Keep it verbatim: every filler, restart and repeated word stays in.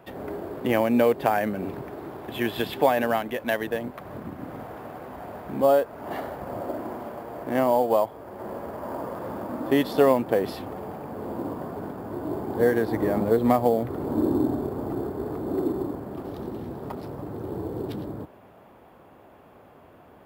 you know, in no time, and she was just flying around getting everything. But, you know, oh well. To each their own pace. There it is again. There's my hole.